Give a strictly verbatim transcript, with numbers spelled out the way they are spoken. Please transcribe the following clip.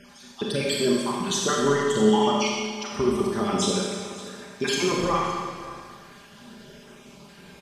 to take them from discovery to launch to proof of concept. It's no problem.